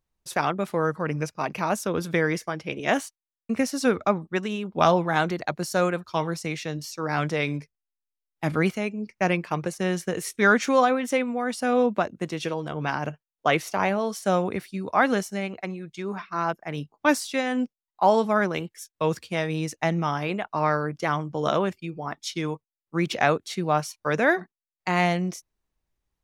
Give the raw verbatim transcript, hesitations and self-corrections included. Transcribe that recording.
found before recording this podcast, so it was very spontaneous. I think this is a, a really well-rounded episode of conversations surrounding everything that encompasses the spiritual, I would say more so, but the digital nomad lifestyle. So if you are listening and you do have any questions, all of our links, both Cammie's and mine, are down below if you want to reach out to us further. And